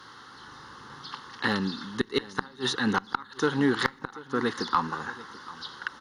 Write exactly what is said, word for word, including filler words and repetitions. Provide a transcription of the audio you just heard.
En dit eerste huis is en daarachter, nu rechtdaarachter, ligt het andere.